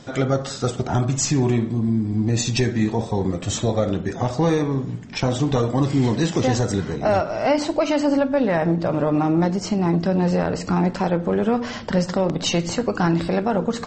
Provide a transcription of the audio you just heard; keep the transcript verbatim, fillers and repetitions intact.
ნაკლებად ასე ვთქვათ ამბიციური მესიჯები იყო ხოლმე თუ სლოგანები. ახლა ჩანს რომ დავიყვანოთ ნულამდე. ეს უკვე შესაძლებელია. ეს უკვე შესაძლებელია, იმიტომ რომ მედიცინა იმ დონეზე არის განვითარებული, რომ დღესდღეობით შეიცი უკვე განიხილება როგორც